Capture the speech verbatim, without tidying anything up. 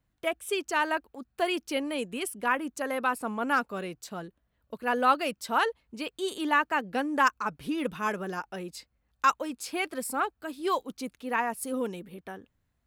Taxi चालक उत्तरी चेन्नई दिस गाड़ी चलयबासँ मना करैत छल। ओकरा लगैत छल जे ई इलाका गन्दा आ भीड़भाड़वला अछि आ ओहि क्षेत्रसँ कहियो उचित किराया सेहो नहि भेटल।